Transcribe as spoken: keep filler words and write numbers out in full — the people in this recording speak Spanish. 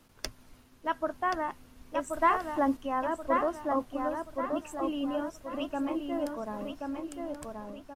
La portada La está portada flanqueada está por dos flanqueados por mixtilíneos ricamente decorados.